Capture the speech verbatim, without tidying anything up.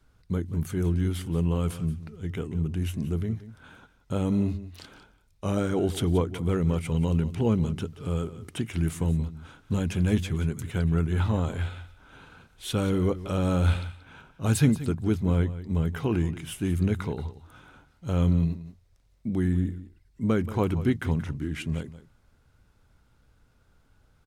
make them feel useful in life and get them a decent living. Um, I also worked very much on unemployment, uh, particularly from nineteen eighty when it became really high. So uh, I think that with my, my colleague Steve Nicol, um, we made quite a big contribution.